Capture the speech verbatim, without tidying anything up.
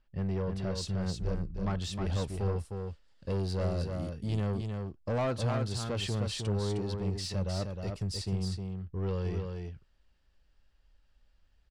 in the Old in Testament, the Old Testament that, that might just might be helpful, be helpful is, uh, uh, you, know, you know, a lot of times, lot of times especially, especially when a story is being set up, set up, it can, it seem, can seem really, really